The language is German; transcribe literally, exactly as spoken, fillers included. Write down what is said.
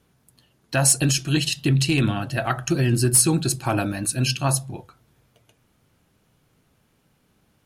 Das entspricht dem Thema der aktuellen Sitzung des Parlaments in Straßburg.